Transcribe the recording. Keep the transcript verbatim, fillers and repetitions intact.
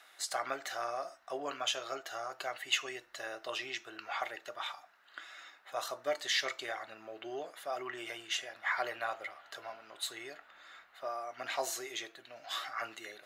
استعملتها أول ما شغلتها كان في شوية ضجيج بالمحرك تبعها، فخبرت الشركة عن الموضوع فقالوا لي هي شيء يعني حالة نادرة تمام انه تصير. فمن حظي اجت انه عندي هي